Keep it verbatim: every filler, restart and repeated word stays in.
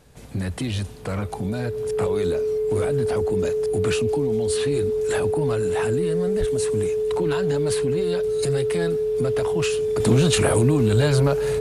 نتيجة تراكمات طويلة وعدة حكومات، وباش نكونوا منصفين الحكومة الحالية ما عندهاش مسؤولية، تكون عندها مسؤولية إذا كان ما تاخذش ما توجدش الحلول اللازمة